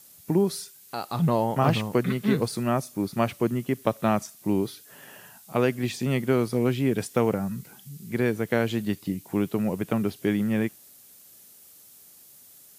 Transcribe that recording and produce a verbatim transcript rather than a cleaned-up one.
plus. A, ano. Máš ano. podniky osmnáct plus, máš podniky patnáct plus, ale když si někdo založí restaurant, kde zakáže děti kvůli tomu, aby tam dospělí měli